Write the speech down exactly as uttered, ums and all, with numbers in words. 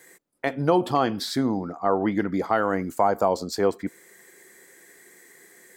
at no time soon are we going to be hiring five thousand salespeople